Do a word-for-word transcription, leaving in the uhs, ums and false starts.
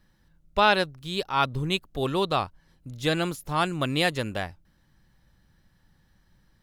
भारत गी आधुनिक पोलो दा जनम स्थान मन्नेआ जंदा ऐ।